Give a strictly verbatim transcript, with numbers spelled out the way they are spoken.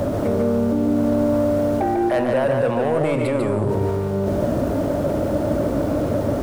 And that the more they do,